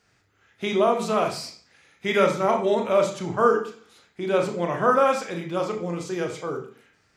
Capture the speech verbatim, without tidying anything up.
He loves us. He does not want us to hurt. He doesn't want to hurt us, and he doesn't want to see us hurt.